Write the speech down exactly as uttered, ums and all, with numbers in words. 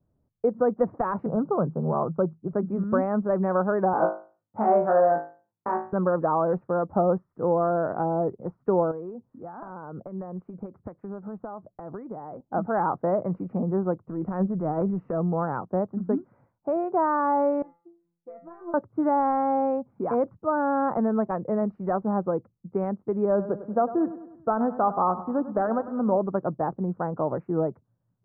it's like the fashion influencing world. It's like it's like these mm-hmm. brands that I've never heard of pay her X number of dollars for a post or uh, a story. Yeah. Um, and then she takes pictures of herself every day of her outfit, and she changes like three times a day to show more outfits. Mm-hmm. It's like, hey guys, here's my look today. Yeah. It's blah. And then like, on, and then she also has like dance videos, but she's also spun herself off. She's like very much in the mold of like a Bethany Frankel, where she like